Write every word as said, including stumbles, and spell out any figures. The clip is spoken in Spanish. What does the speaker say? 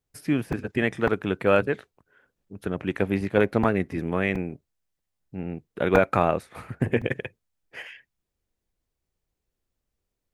Si usted ya tiene claro que lo que va a hacer, usted no aplica física electromagnetismo en mm, algo de acabados.